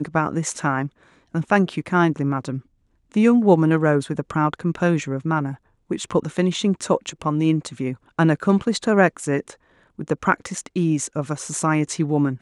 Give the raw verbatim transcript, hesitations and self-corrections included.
about this time, and thank you kindly, madam." The young woman arose with a proud composure of manner, which put the finishing touch upon the interview, and accomplished her exit with the practised ease of a society woman.